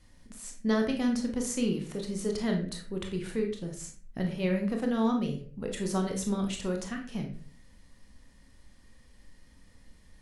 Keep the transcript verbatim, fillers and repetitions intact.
now began to perceive that his attempt would be fruitless, and hearing of an army which was on its march to attack him,